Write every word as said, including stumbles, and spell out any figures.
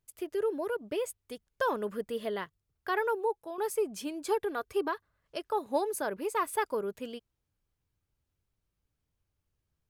ସ୍ଥିତିରୁ ମୋର ବେଶ୍ ତିକ୍ତ ଅନୁଭୂତି ହେଲା, କାରଣ ମୁଁ କୌଣସି ଝିଞ୍ଝଟ ନଥିବା ଏକ ହୋମ୍ ସର୍ଭିସ୍ ଆଶା କରୁଥିଲି।